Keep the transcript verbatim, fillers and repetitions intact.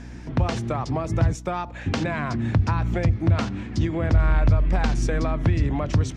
Bus stop, must I stop? Nah, I think not. You and I are the past, c'est la vie, much respect.